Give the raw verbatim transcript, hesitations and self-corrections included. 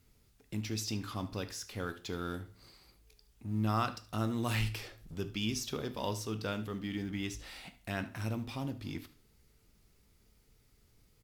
interesting, complex character, not unlike The Beast, who I've also done from Beauty and the Beast, and Adam Ponapev.